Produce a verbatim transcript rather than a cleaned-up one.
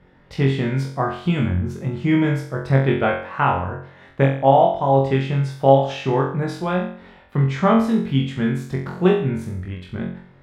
politicians are humans, and humans are tempted by power, that all politicians fall short in this way? From Trump's impeachments to Clinton's impeachment,